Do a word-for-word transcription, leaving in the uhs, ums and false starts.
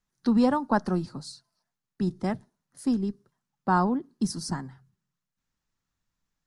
Tuvieron cuatro hijos: Peter, Philip, Paul y Susanna.